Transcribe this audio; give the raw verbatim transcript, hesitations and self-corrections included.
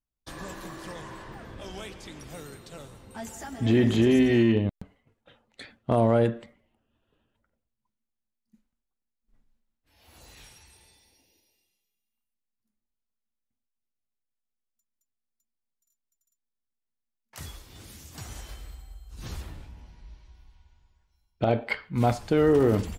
G G. All right. Back, master.